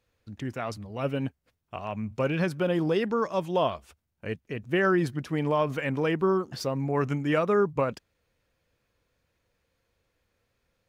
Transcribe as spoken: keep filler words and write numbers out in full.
in two thousand eleven, um, but it has been a labor of love. It, it varies between love and labor, some more than the other, but